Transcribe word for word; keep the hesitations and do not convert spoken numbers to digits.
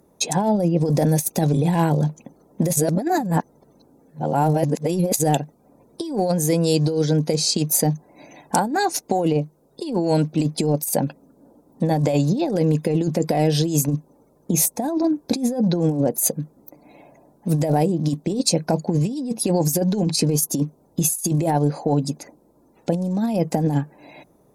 Чала его да наставляла, да забына она, лава да и вязар, и он за ней должен тащиться. Она в поле, и он плетется. Надоела Миколю такая жизнь, и стал он призадумываться. Вдова Египеча, как увидит его в задумчивости, из себя выходит. Понимает она,